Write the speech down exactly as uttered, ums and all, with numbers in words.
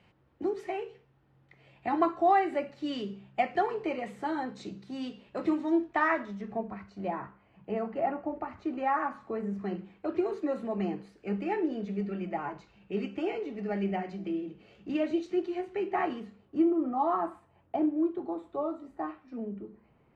Não sei. É uma coisa que é tão interessante que eu tenho vontade de compartilhar. Eu quero compartilhar as coisas com ele. Eu tenho os meus momentos, eu tenho a minha individualidade, ele tem a individualidade dele. E a gente tem que respeitar isso. E no nós é muito gostoso estar junto.